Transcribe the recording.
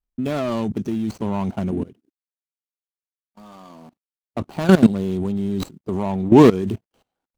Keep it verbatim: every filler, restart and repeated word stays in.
No, but they use the wrong kind of wood. Uh, apparently, when you use the wrong wood,